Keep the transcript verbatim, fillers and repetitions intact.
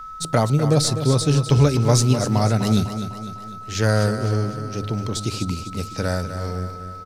správný obraz situace, že tohle invazní armáda není. Že, že tomu prostě chybí některé